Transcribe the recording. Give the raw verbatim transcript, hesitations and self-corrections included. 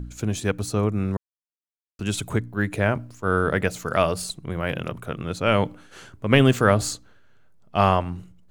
finish the episode. And so just a quick recap for, I guess for us, we might end up cutting this out, but mainly for us. Um,